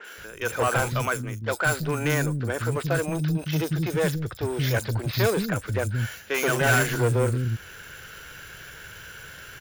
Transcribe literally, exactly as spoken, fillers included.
Esse é lado é, é o mais bonito. É o caso do Neno, que também foi uma história muito, muito gira que tu tiveste, porque tu chegaste a conhecê-lo, esse Cabo Verdeano. Sim, aliás, jogador.